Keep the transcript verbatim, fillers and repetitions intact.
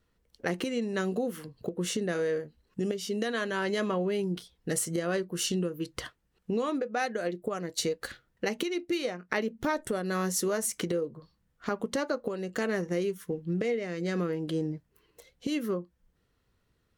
lakini nina nguvu kukushinda wewe. Nimeshindana na wanyama wengi na sijawahi kushindwa vita." Ng'ombe bado alikuwa anacheka, lakini pia alipatwa na wasiwasi kidogo. Hakutaka kuonekana dhaifu mbele ya wanyama wengine. Hivyo